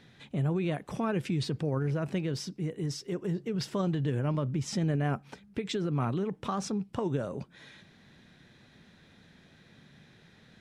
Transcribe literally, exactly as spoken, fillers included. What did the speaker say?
And we got quite a few supporters. I think it was, it, it, it, it was fun to do. And I'm going to be sending out pictures of my little possum Pogo.